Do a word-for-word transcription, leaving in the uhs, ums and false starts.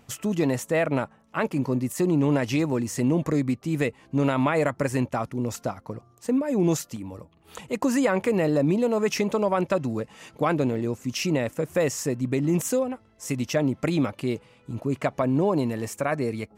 studio in esterna, anche in condizioni non agevoli se non proibitive, non ha mai rappresentato un ostacolo, semmai uno stimolo. E così anche nel millenovecentonovantadue, quando nelle officine F F S di Bellinzona, sedici anni prima che in quei capannoni nelle strade